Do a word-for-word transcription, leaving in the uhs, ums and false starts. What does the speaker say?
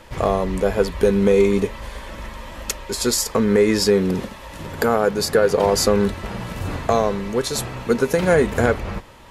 um, that has been made. It's just amazing. God, this guy's awesome. Um, which is, but the thing I have